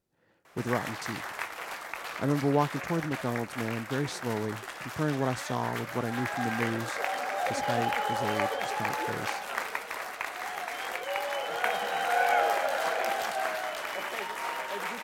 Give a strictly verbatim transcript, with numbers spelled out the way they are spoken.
with rotten teeth. I remember walking toward the McDonald's man very slowly, comparing what I saw with what I knew from the news, his height, his age, his kind of face.